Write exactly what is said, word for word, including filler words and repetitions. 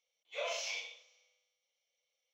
よし